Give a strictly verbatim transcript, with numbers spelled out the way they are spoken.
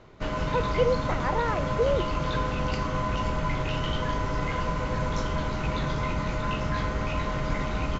ให้กินสาหร่ายสิ